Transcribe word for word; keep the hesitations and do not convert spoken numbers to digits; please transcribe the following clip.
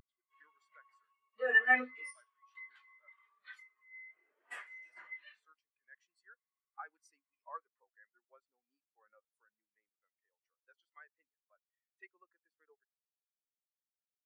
Learn I would say we are the program. There was no need for another for a new name of M K Ultra. That's just my opinion, but take a look at this right over here.